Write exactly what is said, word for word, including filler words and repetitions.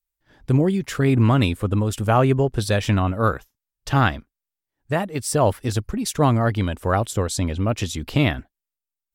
The more you trade money for the most valuable possession on earth, time. That itself is a pretty strong argument for outsourcing as much as you can.